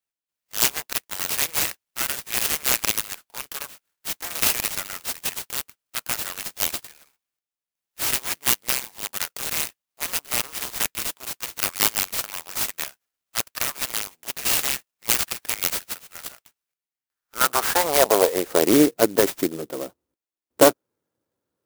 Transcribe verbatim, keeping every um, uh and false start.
На душе не было эйфории от достигнутого.